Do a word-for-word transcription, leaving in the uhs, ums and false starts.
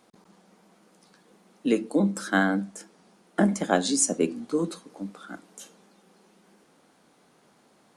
Les contraintes interagissent avec d'autres contraintes.